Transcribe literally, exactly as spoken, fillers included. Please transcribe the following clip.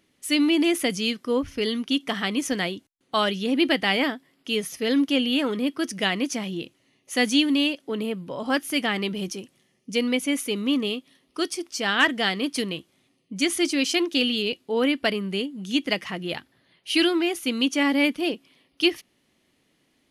सिम्मी ने सजीव को फिल्म की कहानी सुनाई और यह भी बताया कि इस फिल्म के लिए उन्हें कुछ गाने चाहिए। सजीव ने उन्हें बहुत से गाने भेजे, जिनमें से सिम्मी ने कुछ चार गाने चुने, जिस सिचुएशन के लिए ओरे परिंदे गीत रखा गया। शुरू में सिम्मी चाह रहे थे कि